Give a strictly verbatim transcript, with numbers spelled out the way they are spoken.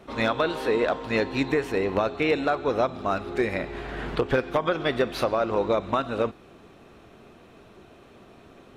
अपने अमल से, अपने अकीदे से वाकई अल्लाह को रब मानते हैं, तो फिर कब्र में जब सवाल होगा मन रब